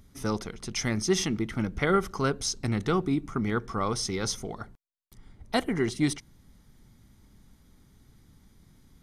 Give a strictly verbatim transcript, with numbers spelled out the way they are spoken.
filter to transition between a pair of clips in Adobe Premiere Pro C S four. Editors use